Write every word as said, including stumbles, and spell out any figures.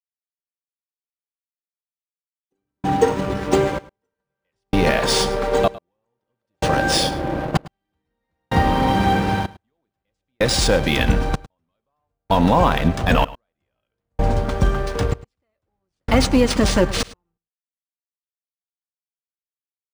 Yes. Difference. S Serbian. Online and on. S B S